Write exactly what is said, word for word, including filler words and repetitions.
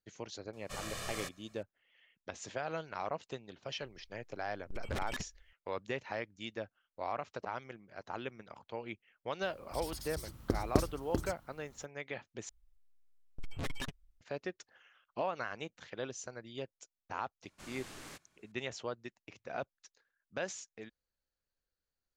دي فرصة تانية اتعلم حاجة جديدة. بس فعلا عرفت ان الفشل مش نهاية العالم، لا بالعكس، هو بداية حياة جديدة. وعرفت اتعامل اتعلم من اخطائي، وانا اهو قدامك على ارض الواقع انا انسان ناجح. بس فاتت اه انا عانيت خلال السنة ديت، تعبت كتير، الدنيا اسودت، اكتئبت. بس